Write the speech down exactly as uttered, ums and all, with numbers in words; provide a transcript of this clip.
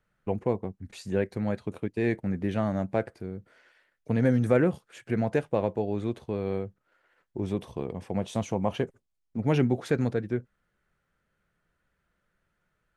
l'emploi, quoi, qu'on puisse directement être recruté, qu'on ait déjà un impact, euh, qu'on ait même une valeur supplémentaire par rapport aux autres, euh, aux autres euh, informaticiens sur le marché. Donc moi, j'aime beaucoup cette mentalité.